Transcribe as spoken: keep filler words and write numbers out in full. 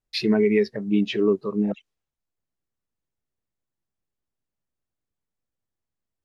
che riesca a vincerlo il torneo.